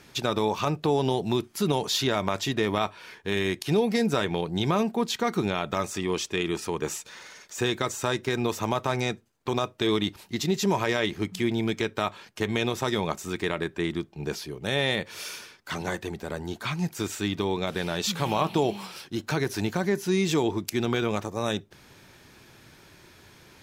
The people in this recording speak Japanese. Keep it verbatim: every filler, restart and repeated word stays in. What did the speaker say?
など半島のむっつの市や町では、えー、昨日現在もにまんこ近くが断水をしているそうです。生活再建の妨げとなっており、一日も早い復旧に向けた懸命の作業が続けられているんですよね。考えてみたらにかげつ水道が出ない、しかもあといっかげつにかげつ以上復旧のめどが立たない。